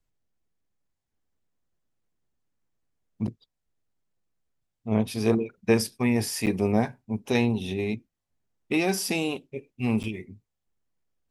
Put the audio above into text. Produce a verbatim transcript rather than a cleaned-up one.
Antes ele é desconhecido, né? Entendi. E assim, não digo.